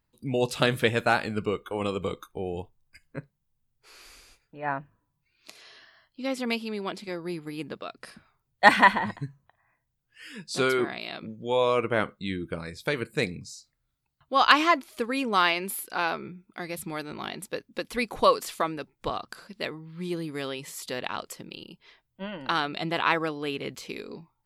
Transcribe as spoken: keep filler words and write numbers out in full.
more time for that in the book or another book or... Yeah. You guys are making me want to go reread the book. So that's where I am. What about you guys? Favorite things? Well, I had three lines, um, or I guess more than lines, but but three quotes from the book that really, really stood out to me, mm. um, and that I related to